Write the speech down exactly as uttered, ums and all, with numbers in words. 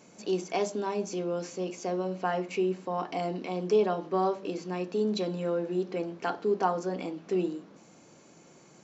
is S nine zero six seven five three four M and date of birth is nineteen January two thousand three.